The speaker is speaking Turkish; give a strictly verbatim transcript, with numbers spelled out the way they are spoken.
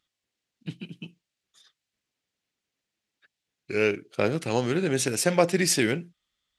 Ya kanka tamam öyle de mesela sen bataryayı seviyorsun.